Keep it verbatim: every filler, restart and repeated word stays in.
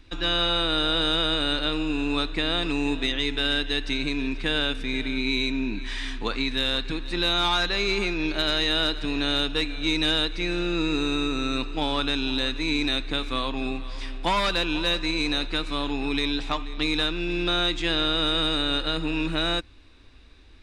وكانوا بعبادتهم كافرين وإذا تتلى عليهم آياتنا بينات قال الذين كفروا قال الذين كفروا للحق لما جاءهم هذا